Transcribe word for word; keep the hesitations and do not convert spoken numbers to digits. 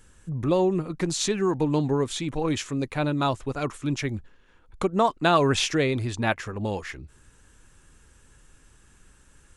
blown a considerable number of sepoys from the cannon mouth without flinching, could not now restrain his natural emotion.